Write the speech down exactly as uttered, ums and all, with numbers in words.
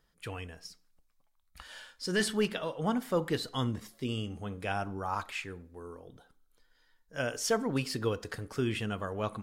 join us. So this week, I want to focus on the theme, when God rocks your world. Uh, several weeks ago at the conclusion of our Welcome